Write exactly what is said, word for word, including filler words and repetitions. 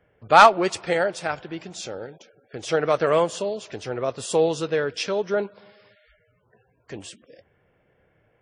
about which parents have to be concerned, concerned about their own souls, concerned about the souls of their children,